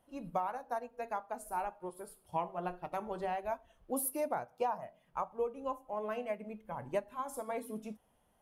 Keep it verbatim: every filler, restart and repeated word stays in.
कि बारह तारीख तक आपका सारा प्रोसेस फॉर्म वाला खत्म हो जाएगा। उसके बाद क्या है, uploading of online admit card यथा समय सूचित